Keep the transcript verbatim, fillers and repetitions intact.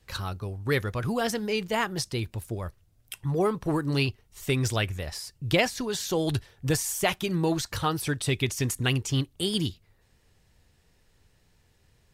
Chicago River. But who hasn't made that mistake before? More importantly, things like this. Guess who has sold the second most concert tickets since nineteen eighty?